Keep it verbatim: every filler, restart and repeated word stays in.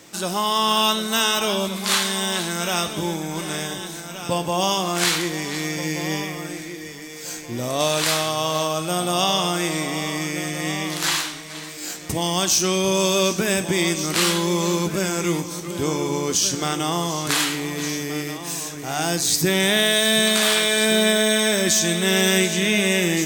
حال نرو مهربون بابایی لا لا لا لایی پاشو ببین رو برو دشمنایی از تشنگی